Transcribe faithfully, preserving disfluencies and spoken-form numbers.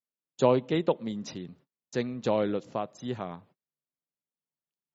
在基督面前，正在律法之下。